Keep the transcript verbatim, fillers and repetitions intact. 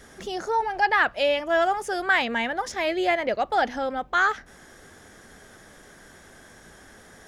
ทีเครื่องมันก็ดับเองเธอต้องซื้อใหม่ไหมมันต้องใช้เรียนนะเดี๋ยวก็เปิดเทอมแล้วปะ